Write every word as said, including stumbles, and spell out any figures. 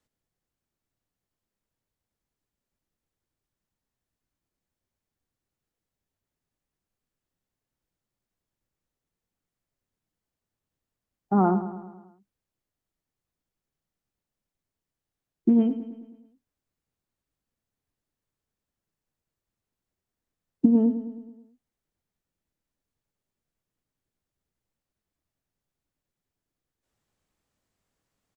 Ajá. Ujú, ujú.